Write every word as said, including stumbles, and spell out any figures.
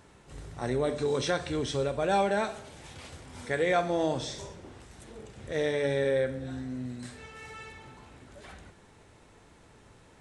al igual que Hugo Yasky, uso la palabra, creamos eh,